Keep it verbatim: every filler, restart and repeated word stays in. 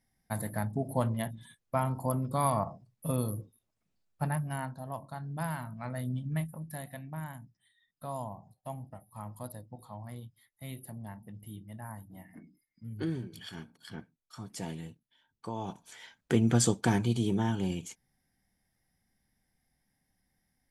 การจัดการผู้คนเนี้ยบางคนก็เออพนักงานทะเลาะกันบ้างอะไรนี้ไม่เข้าใจกันบ้าง ก็ต้องปรับความเข้าใจพวกเขาให้ให้ทำงานเป็นทีมให้ได้เนี่ยฮะอืมอืมครับครับเข้าใจเลย ก็เป็นประสบการณ์ที่ดีมากเลย